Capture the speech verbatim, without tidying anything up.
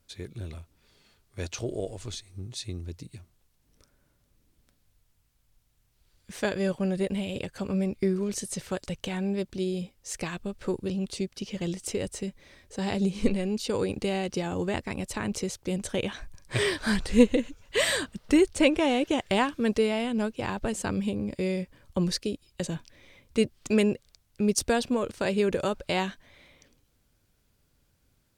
selv, eller være tro over for sine, sine værdier. Før vi runder den her af og kommer med en øvelse til folk, der gerne vil blive skarpere på, hvilken type de kan relatere til, så har jeg lige en anden sjov en. Det er, at jeg jo hver gang jeg tager en test, bliver en treer. og, det, og det tænker jeg ikke, jeg er, men det er jeg nok i arbejdssammenhæng. Øh, og måske, altså, det, men mit spørgsmål for at hæve det op er,